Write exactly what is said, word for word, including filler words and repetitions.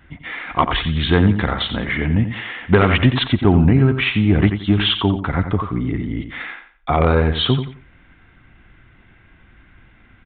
A přízeň krásné ženy byla vždycky tou nejlepší rytířskou kratochvílí, ale jsou